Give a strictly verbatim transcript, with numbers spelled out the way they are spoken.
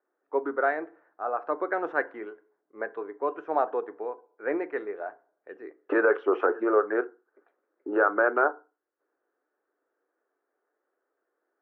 Kobe Bryant, αλλά αυτά που έκανε ο Σακίλ με το δικό του σωματότυπο δεν είναι και λίγα, έτσι. Κοίταξε, ο Σακίλ Ονίλ για μένα